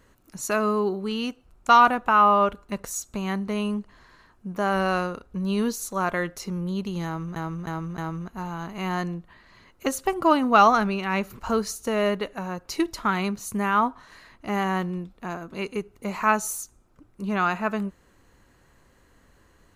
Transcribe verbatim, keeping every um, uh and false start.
So we thought about expanding the newsletter to Medium, um, um, um, uh, and it's been going well. I mean, I've posted uh, two times now, and uh, it, it, it has, you know, I haven't